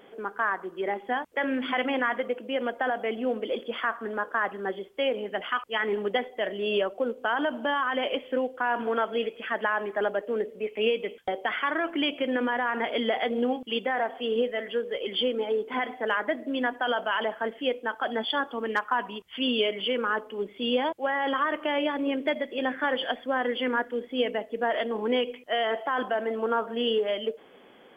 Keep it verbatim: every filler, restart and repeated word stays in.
مقاعد الدراسة. تم حرمان عدد كبير من الطلبة اليوم بالالتحاق من مقاعد الماجستير، هذا الحق يعني المدستر لكل طالب. على إثره قام منظمي الاتحاد العام لطلبة تونس بقيادة تحرك، لكن ما رانا إلا أنه الإدارة في هذا الجزء الجامعي يتهرس العدد من الطلبة على خلفية نشاطهم النقابي في الجامعة التونسية، والعركة يعني امتدت إلى خارج أسوار الجامعة التونسية، باعتبار أنه هناك طالبة من منظمي